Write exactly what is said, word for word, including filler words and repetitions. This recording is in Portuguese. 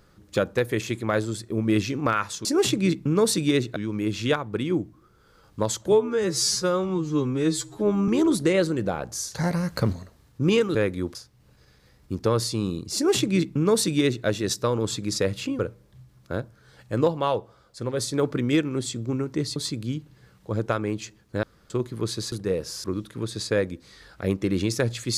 Já até fechei aqui mais o mês de março. Se não seguir, não seguir o mês de abril, nós começamos o mês com menos dez unidades. Caraca, mano. Menos. Então, assim, se não seguir, não seguir a gestão, não seguir certinho, né, é normal. Você não vai ser nem o primeiro, nem o segundo, nem o terceiro. Seguir corretamente, né? O que você segue, dez, produto que você segue, a inteligência artificial.